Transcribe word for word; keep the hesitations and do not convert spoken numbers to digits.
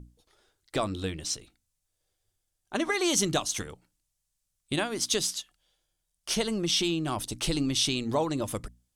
gun lunacy. And it really is industrial. You know, it's just killing machine after killing machine, rolling off a